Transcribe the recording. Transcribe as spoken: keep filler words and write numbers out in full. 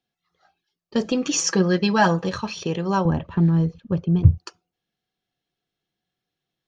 Doedd dim disgwyl iddi weld ei cholli ryw lawer pan oedd wedi mynd.